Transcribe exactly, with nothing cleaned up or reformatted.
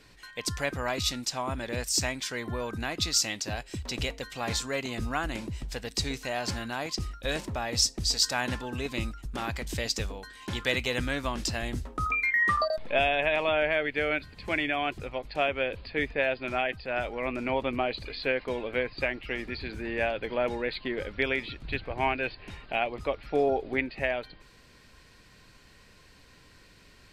It's preparation time at Earth Sanctuary World Nature Centre to get the place ready and running for the two thousand eight Earth-Based Sustainable Living Market Festival. You better get a move on, team. Uh, hello, how are we doing? It's the twenty-ninth of October two thousand eight. Uh, we're on the northernmost circle of Earth Sanctuary. This is the, uh, the Global Rescue Village just behind us. Uh, we've got four wind towers